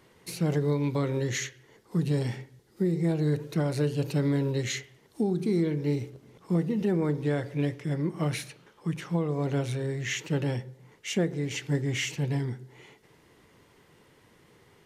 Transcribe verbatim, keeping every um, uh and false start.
Esztergomban is, ugye még előtte az egyetemen is úgy élni, hogy ne mondják nekem azt, hogy hol van az ő Istene, segíts meg Istenem.